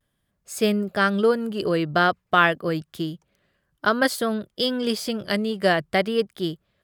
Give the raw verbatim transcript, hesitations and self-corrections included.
ꯁꯤꯟ ꯀꯥꯡꯂꯣꯟꯒꯤ ꯑꯣꯏꯕ ꯄꯥꯔꯛ ꯑꯣꯏꯈꯤ ꯑꯃꯁꯨꯡ ꯏꯪ ꯂꯤꯁꯤꯡ ꯑꯅꯤꯒ ꯇꯔꯦꯠꯀꯤ